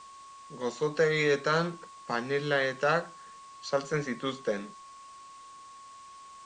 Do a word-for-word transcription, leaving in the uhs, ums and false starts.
Gozotegietan panelaretak saltzen zituzten.